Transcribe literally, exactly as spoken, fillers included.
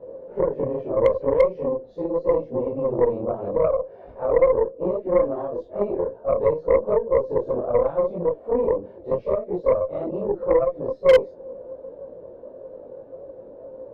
for traditional restoration, single-stage may be the way you want to go. However, if you're a novice painter, a basic protocol system allows you the freedom to check yourself and even correct mistakes